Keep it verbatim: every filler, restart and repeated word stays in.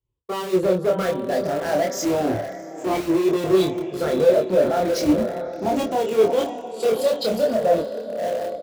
Pha dân rất mạnh đại thắng Alexio Van Ribery giải nghệ ở tuổi ba mươi chín. Manchester United xem xét chấm dứt hợp đồng.